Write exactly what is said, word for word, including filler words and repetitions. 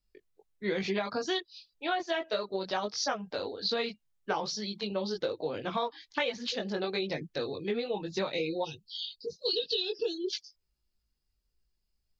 语言学校，可是因为是在德国教上德文，所以老师一定都是德国人，然后他也是全程都跟你讲德文，明明我们只有 A 一， 可是我就觉得可能